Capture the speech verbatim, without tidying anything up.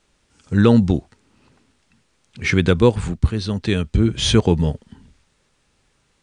Lambeaux. Je vais d'abord vous présenter un peu ce roman.